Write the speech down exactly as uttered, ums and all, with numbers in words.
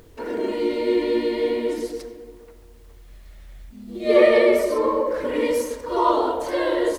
Jezu Christ, Gottes